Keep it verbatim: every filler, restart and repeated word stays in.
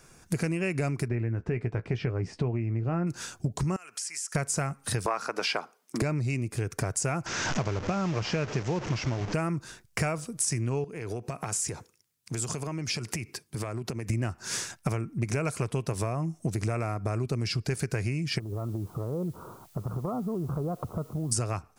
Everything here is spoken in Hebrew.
וכנראה גם כדי לנתק את הקשר ההיסטורי עם איראן, הוקמה על בסיס קצה חברה חדשה. גם היא נקראת קצה, אבל הפעם ראשי התיבות משמעותם קו צינור אירופה-אסיה. וזו חברה ממשלתית בבעלות המדינה. אבל בגלל החלטות עבר, ובגלל הבעלות המשותפת ההיא של איראן וישראל, אז החברה הזו היא חיה קצת מוזרה.